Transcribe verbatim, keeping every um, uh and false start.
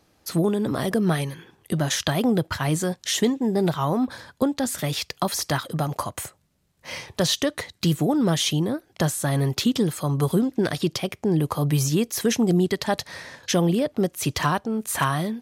Das Wohnen im Allgemeinen. Über steigende Preise, schwindenden Raum und das Recht aufs Dach überm Kopf. Das Stück Die Wohnmaschine, das seinen Titel vom berühmten Architekten Le Corbusier zwischengemietet hat, jongliert mit Zitaten, Zahlen,